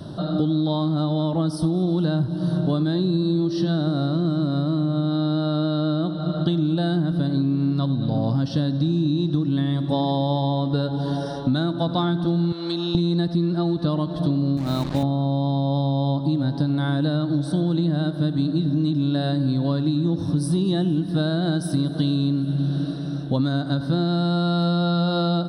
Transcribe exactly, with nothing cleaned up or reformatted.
الله ورسوله ومن يشاق الله فإن الله شديد العقاب ما قطعتم من لينة أو تركتموها قائمة على أصولها فبإذن الله وليخزي الفاسقين وما أفاء